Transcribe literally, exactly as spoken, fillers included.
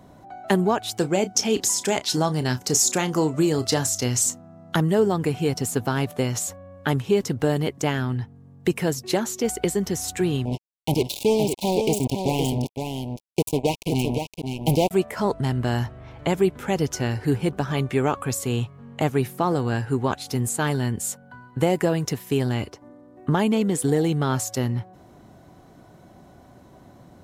and watched the red tape stretch long enough to strangle real justice. I'm no longer here to survive this. I'm here to burn it down. Because justice isn't a stream, and it sure as hell isn't a brain. It's a reckoning. And every cult member, every predator who hid behind bureaucracy, every follower who watched in silence, they're going to feel it. My name is Lily Marston.